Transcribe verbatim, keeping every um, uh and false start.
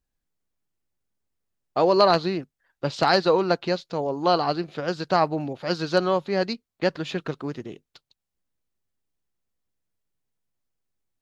اه والله العظيم. بس عايز اقول لك يا اسطى، والله العظيم في عز تعب امه وفي عز الزنقه اللي هو فيها دي، جات له الشركه الكويتي دي.